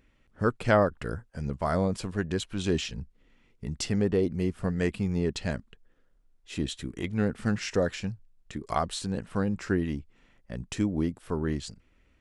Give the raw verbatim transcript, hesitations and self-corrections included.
Her character and the violence of her disposition intimidate me from making the attempt. She is too ignorant for instruction, too obstinate for entreaty, and too weak for reason.